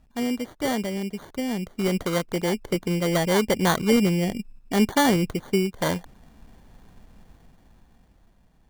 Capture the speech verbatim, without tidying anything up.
I understand, I understand, he interrupted her, taking the letter but not reading it, and trying to soothe her.